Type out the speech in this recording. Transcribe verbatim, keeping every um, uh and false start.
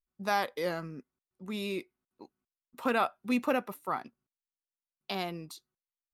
that um we put up we put up a front, and